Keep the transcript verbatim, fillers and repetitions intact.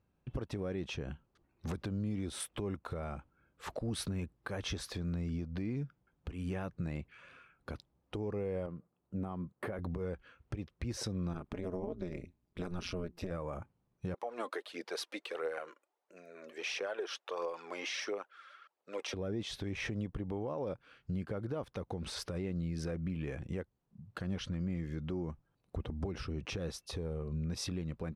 противоречия. В этом мире столько вкусной, качественной еды, приятной, которая нам как бы предписана природой для нашего тела. Я помню, какие-то спикеры вещали, что мы еще, ну, человечество еще не пребывало никогда в таком состоянии изобилия. Я, конечно, имею в виду какую-то большую часть населения планеты.